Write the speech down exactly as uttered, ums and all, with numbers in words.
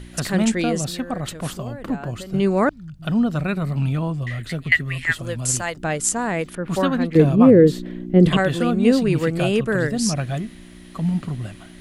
Esmenta la seva resposta a la proposta en una darrera reunió de l'executiva del P S O E de Madrid. Vostè va dir que abans el P S O E havia significat el president Maragall com un problema.